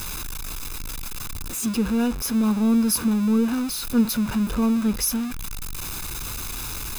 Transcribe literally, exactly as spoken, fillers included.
Sie gehört zum Arrondissement Mulhouse und zum Kanton Rixheim.